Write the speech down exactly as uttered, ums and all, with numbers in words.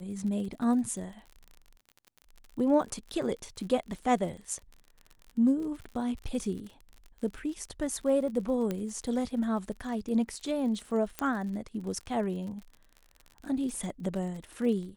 boys made answer, "We want to kill it to get the feathers." Moved by pity, the priest persuaded the boys to let him have the kite in exchange for a fan that he was carrying, and he set the bird free.